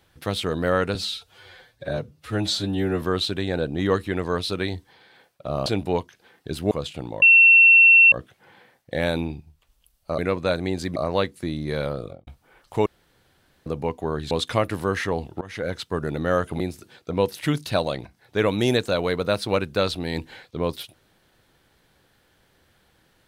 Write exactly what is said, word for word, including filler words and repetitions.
professor emeritus at Princeton University and at New York University. Uh, his book is one question mark. And uh, you know what that means? I like the uh, quote in the book where he's the most controversial Russia expert in America, means the most truth-telling. They don't mean it that way, but that's what it does mean. The most